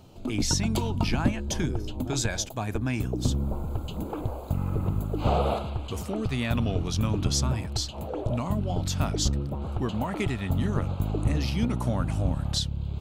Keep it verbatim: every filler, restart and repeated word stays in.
a single giant tooth possessed by the males. Before the animal was known to science, narwhal tusks were marketed in Europe as unicorn horns.